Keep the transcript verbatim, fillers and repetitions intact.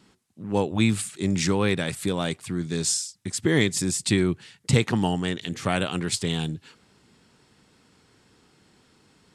what we've enjoyed, I feel like, through this experience is to take a moment and try to understand